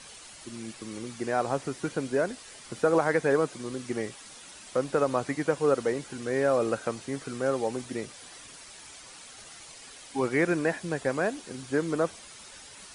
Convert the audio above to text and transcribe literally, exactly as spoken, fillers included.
تمنمية جنيه على حسب السيشنز يعني، بس اغلى حاجه تقريبا تمنمية جنيه. فانت لما هتيجي تاخد اربعين في المية ولا خمسين في المية اربعمية جنيه. وغير ان احنا كمان الجيم نفسه